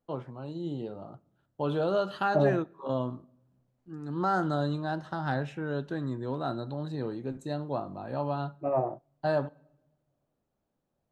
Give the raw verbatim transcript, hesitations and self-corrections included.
有什么意义了。我觉得它这嗯个，嗯，慢呢，应该它还是对你浏览的东西有一个监管吧，要不然嗯。它也不